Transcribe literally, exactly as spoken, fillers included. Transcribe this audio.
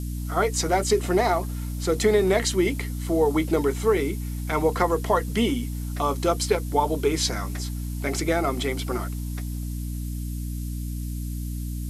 All right, so that's it for now. So tune in next week for week number three, and we'll cover part B of dubstep wobble bass sounds. Thanks again, I'm James Bernard.